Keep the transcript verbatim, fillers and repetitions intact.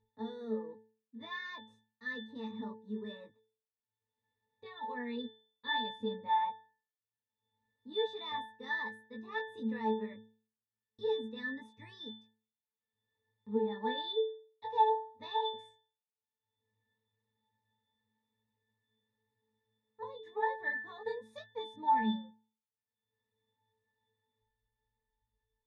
Oh, that I can't help you with. Don't worry, I assumed that. You should ask Gus, the taxi driver. He is down the street. Really? Okay, thanks. My driver called in sick this morning.